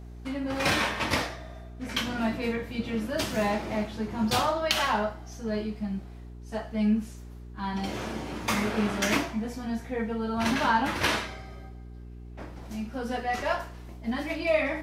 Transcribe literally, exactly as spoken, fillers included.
This is one of my favorite features. This rack actually comes all the way out so that you can set things on it very easily. This one is curved a little on the bottom. And you close that back up, and under here